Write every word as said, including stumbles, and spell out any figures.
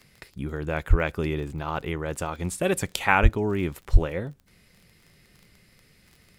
You heard that correctly. It is not a Red Sox. Instead, it's a category of player.